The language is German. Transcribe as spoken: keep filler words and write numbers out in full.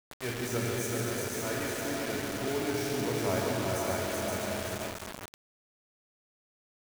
Dieser